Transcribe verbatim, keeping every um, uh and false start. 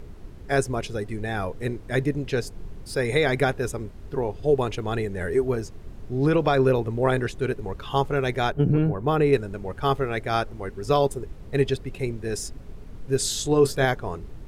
as much as I do now. And I didn't just say, hey, I got this, I'm throw a whole bunch of money in there. It was little by little, the more I understood it, the more confident I got, mm-hmm. the more money, and then the more confident I got, the more results, and, and it just became this this slow stack on